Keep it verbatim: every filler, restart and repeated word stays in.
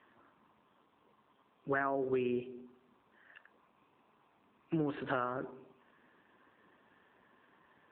Well, we most